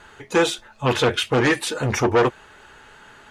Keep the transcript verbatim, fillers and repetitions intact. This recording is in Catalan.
Els expedits en suport